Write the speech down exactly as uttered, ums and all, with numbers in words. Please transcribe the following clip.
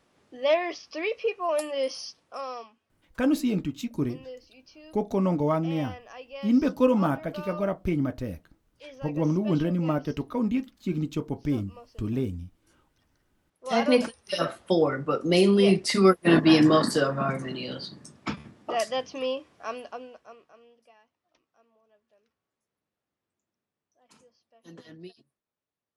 There's three people in this um Kanu siyeng tu chikure kokonongo wang'nia inbe koro maka kikagora piny matek hogwang nuwondre ni make to kaundiek chiegni chopo piny to lengi. Technically we have four, but mainly yeah. two are going to be in most of our videos. That that's me. I'm I'm I'm I'm the guy. I'm, I'm one of them. I feel special. And then me.